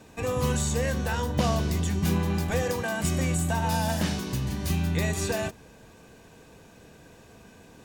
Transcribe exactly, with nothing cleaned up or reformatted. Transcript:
Scenda un po' più giù per una svista che c'è.